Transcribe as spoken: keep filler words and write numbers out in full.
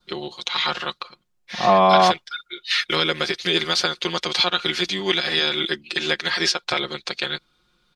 وتحرك. عارف اه. انت، اللي هو لما تتنقل مثلا طول ما انت بتحرك الفيديو، لا هي ال- الأجنحة دي ثابتة على بنتك يعني.